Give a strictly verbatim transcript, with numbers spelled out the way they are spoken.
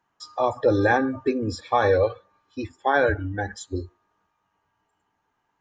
After Lanting's hire, he fired Maxwell.